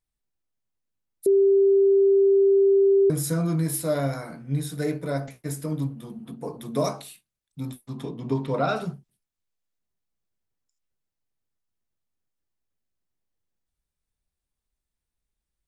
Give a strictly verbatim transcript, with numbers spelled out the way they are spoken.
Pensando nessa, nisso daí para a questão do, do, do, do doc, do, do, do doutorado?